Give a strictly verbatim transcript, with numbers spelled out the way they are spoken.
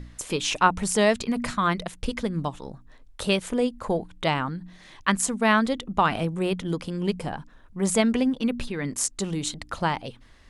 Fish are preserved in a kind of pickling bottle, carefully corked down and surrounded by a red-looking liquor resembling in appearance diluted clay.